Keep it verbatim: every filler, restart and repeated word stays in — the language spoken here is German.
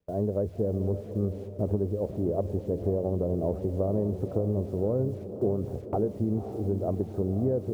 eingereicht werden mussten, natürlich auch die Absichtserklärung, dann den Aufstieg wahrnehmen zu können und zu wollen. Und alle Teams sind ambitioniert